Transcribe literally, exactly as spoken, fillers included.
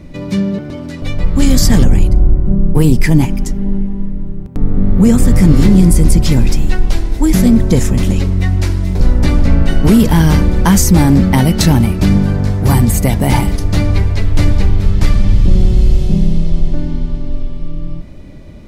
We accelerate. We connect. We offer convenience and security. We think differently. We are Assmann Electronic. One step ahead.